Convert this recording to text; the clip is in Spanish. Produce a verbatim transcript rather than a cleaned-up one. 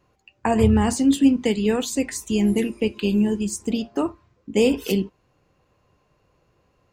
Además en su interior se extiende el pequeño distrito de El Pino.